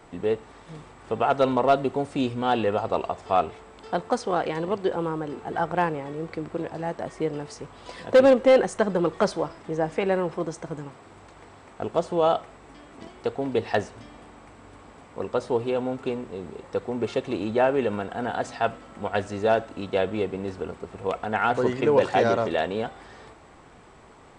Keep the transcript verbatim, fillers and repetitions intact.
البيت، فبعض المرات بيكون في إهمال لبعض الأطفال. القسوة يعني برضو أمام الأغران يعني يمكن بيكون لها تأثير نفسي. طيب أنا متى أستخدم القسوة إذا فعلا المفروض أستخدمها؟ القسوة تكون بالحزم، والقسوة هي ممكن تكون بشكل إيجابي لما أنا أسحب معززات إيجابية بالنسبة للطفل. هو أنا عارفه بحب الحاجة الفلانية،